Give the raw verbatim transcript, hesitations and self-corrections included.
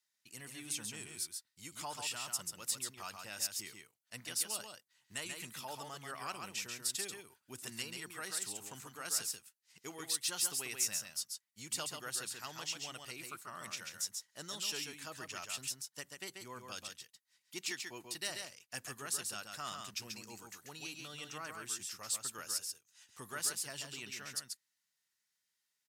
The interviews or news, you call the shots on what's in your podcast queue. And guess what? Now you can call them on your auto insurance too, with the Name Your Price tool from Progressive. It works just the way it sounds. You tell Progressive how much you want to pay for car insurance, and they'll show you coverage options that fit your budget. Get your quote today at Progressive dot com to join the over twenty-eight million drivers who trust Progressive. Progressive Casualty Insurance